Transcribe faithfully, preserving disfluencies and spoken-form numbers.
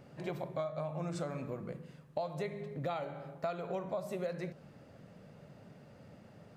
কে অনুসরণ করবে। Object girl, তাহলে ওর পসিভ অ্যাডজেক্টিভ